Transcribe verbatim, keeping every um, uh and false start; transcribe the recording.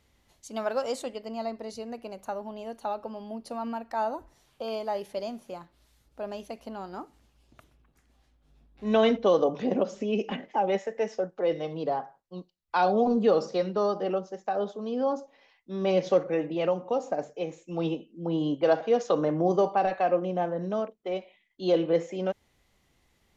Sin embargo, eso, yo tenía la impresión de que en Estados Unidos estaba como mucho más marcada eh, la diferencia. Pero me dices que no, ¿no? No en todo, pero sí a veces te sorprende. Mira, aún yo siendo de los Estados Unidos, me sorprendieron cosas. Es muy, muy gracioso. Me mudo para Carolina del Norte y el vecino